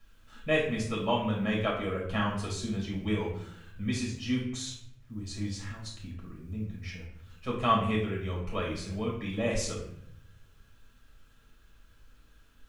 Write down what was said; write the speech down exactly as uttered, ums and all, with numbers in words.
Let Mister Longman make up your accounts as soon as you will, and Missus Jukes, who is his housekeeper in Lincolnshire, shall come hither in your place, and won't be less of